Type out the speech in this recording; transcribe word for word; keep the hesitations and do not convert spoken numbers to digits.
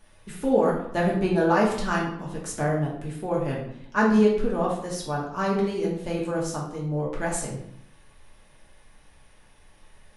Before, there had been a lifetime of experiment before him, and he had put off this one idly in favour of something more pressing.